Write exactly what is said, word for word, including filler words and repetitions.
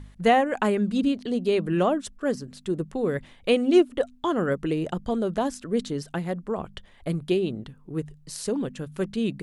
There I immediately gave large presents to the poor, and lived honorably upon the vast riches I had brought and gained with so much of fatigue